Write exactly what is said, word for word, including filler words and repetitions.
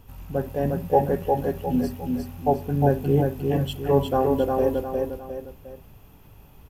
But then Pocket Pocket Pocket opened the gate and strode down the path.